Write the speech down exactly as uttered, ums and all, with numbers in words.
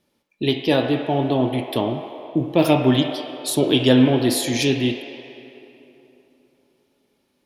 Les cas dépendants du temps ou paraboliques sont également des sujets d'étude.